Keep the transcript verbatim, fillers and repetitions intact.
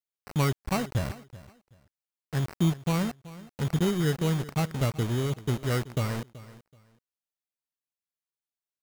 Mark Podcast. I'm Steve Farr, and today we are going to talk about the real estate yard sign